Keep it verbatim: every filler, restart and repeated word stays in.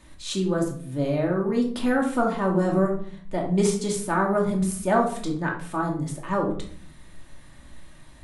She was very careful, however, that Mister Sorrel himself did not find this out.